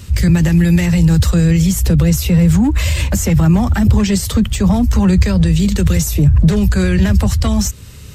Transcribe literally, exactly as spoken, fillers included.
que Madame le maire est notre liste Bressuire-et-vous. C'est vraiment un projet structurant pour le cœur de ville de Bressuire. Donc euh, l'importance